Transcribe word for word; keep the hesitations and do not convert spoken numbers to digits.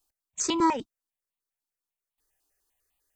しない